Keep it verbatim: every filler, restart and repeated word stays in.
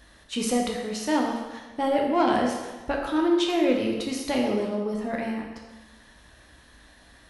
She said to herself that it was but common charity to stay a little with her aunt.